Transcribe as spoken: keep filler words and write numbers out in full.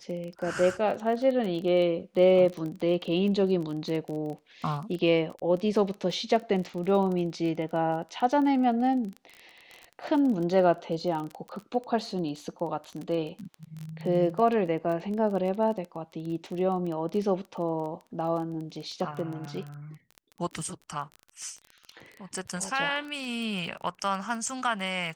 그치. 그러니까 내가 사실은 이게 내 어. 문 내 개인적인 문제고 어. 이게 어디서부터 시작된 두려움인지 내가 찾아내면은 큰 문제가 되지 않고 극복할 수는 있을 것 같은데 음. 그거를 내가 생각을 해 봐야 될 것 같아. 이 두려움이 어디서부터 나왔는지 시작됐는지. 아. 그것도 좋다. 어쨌든 맞아. 삶이 어떤 한순간에